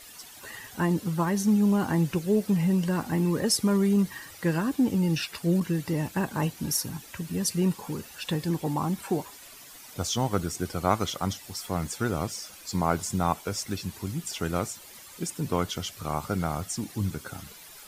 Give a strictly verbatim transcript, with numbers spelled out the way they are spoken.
Ein Waisenjunge, ein Drogenhändler, ein U S-Marine geraten in den Strudel der Ereignisse. Tobias Lehmkuhl stellt den Roman vor. Das Genre des literarisch anspruchsvollen Thrillers, zumal des nahöstlichen Polit-Thrillers, ist in deutscher Sprache nahezu unbekannt.